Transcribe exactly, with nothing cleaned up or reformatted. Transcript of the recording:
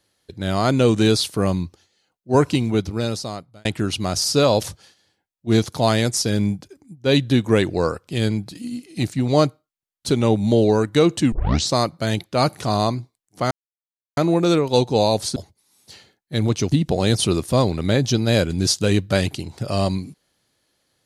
Now, I know this from working with Renaissance bankers myself with clients, and they do great work. And if you want to know more, go to renaissance bank dot com, find one of their local offices, and what your people answer the phone. Imagine that in this day of banking. Um,